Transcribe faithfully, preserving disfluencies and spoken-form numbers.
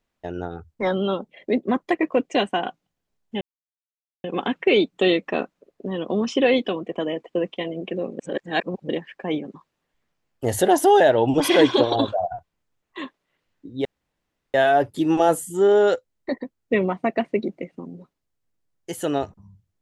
やんな。やんの。め全くこっちはさ、まあ、悪意というか、なんやろ面白いと思ってただやってた時やねんけど、それ、あそれは深いよな。いや、そりゃそうやろ。面白いと思うから。いや、いや、来ます。でもまさかすぎて、そんな。え、その、